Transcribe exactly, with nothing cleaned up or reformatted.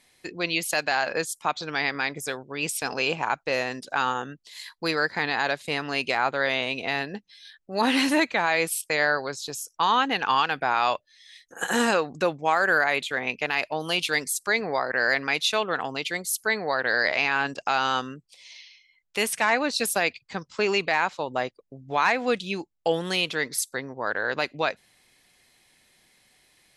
When you said that, this popped into my mind because it recently happened. Um, we were kind of at a family gathering, and one of the guys there was just on and on about uh, the water I drink, and I only drink spring water, and my children only drink spring water. And um, this guy was just like completely baffled. Like, why would you only drink spring water? Like, what?